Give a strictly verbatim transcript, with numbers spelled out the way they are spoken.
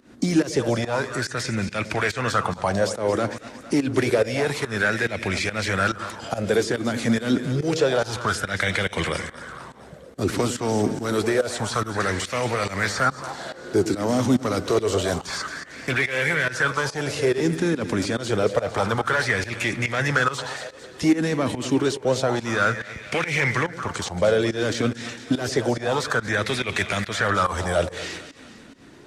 y la seguridad es trascendental. Por eso nos acompaña hasta ahora el brigadier general de la Policía Nacional, Andrés Serna. General, muchas gracias por estar acá en Caracol Radio. Alfonso, buenos días. Un saludo para Gustavo, para la mesa de trabajo y para todos los oyentes. El brigadier general Serna es el gerente de la Policía Nacional para el Plan Democracia, es el que ni más ni menos tiene bajo su responsabilidad, por ejemplo, porque son varias líneas de acción, la seguridad de los candidatos, de lo que tanto se ha hablado, general.